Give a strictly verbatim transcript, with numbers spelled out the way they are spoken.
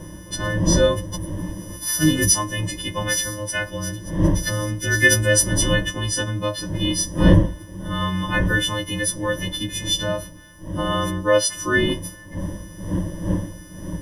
I needed something to keep on my terminal tap line. Um, they're a good investment, they're like twenty-seven bucks a piece, but um, I personally think it's worth it, keeps your stuff um, rust free.